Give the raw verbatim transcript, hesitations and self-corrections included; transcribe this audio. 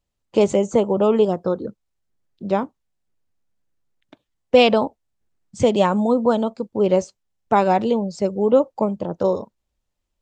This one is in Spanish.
que es el seguro obligatorio, ¿ya? Pero sería muy bueno que pudieras pagarle un seguro contra todo.